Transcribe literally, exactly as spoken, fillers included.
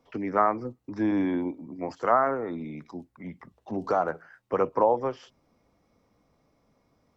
oportunidade de demonstrar e, e colocar para provas